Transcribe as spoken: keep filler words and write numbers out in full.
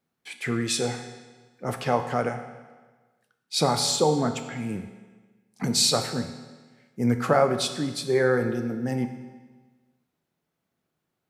Teresa of Calcutta saw so much pain and suffering in the crowded streets there and in the many